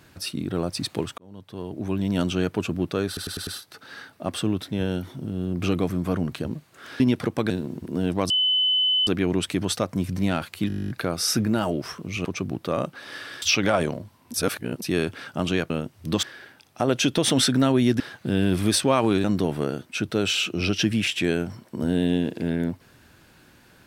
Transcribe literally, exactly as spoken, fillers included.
relacji z Polską, no to uwolnienie Andrzeja Poczobuta jest, jest absolutnie brzegowym warunkiem. Nie propaganda władze białoruskie w ostatnich dniach kilka sygnałów, że Poczobuta strzegają Andrzeja do... Ale czy to są sygnały jedyne wysłały jandowe, czy też rzeczywiście